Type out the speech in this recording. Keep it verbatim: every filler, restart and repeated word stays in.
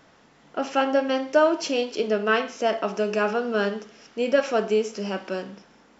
a fundamental change in the mindset of the government needed for this to happen